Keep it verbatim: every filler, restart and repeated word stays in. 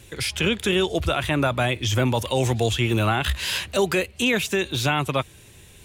Structureel op de agenda bij Zwembad Overbos hier in Den Haag. Elke eerste zaterdag